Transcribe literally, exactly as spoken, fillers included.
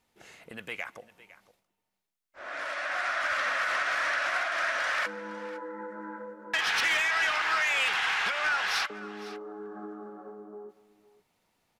in the Big Apple.